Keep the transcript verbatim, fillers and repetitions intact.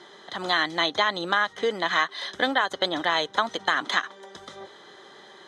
ทำงานในด้านนี้มากขึ้นนะคะเรื่องราวจะเป็นอย่างไรต้องติดตามค่ะ